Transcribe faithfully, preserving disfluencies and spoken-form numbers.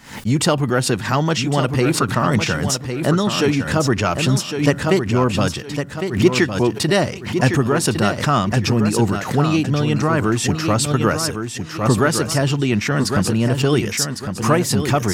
You tell Progressive how much you, you want to pay for car insurance, and they'll show you coverage options that fit your budget. Get your quote today at Progressive dot com to join the over twenty-eight million drivers who trust Progressive. Progressive Casualty Insurance Company and Affiliates. Price and coverage